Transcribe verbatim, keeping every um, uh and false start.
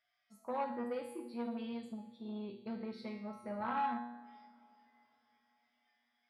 As coisas, esse dia mesmo que eu deixei você lá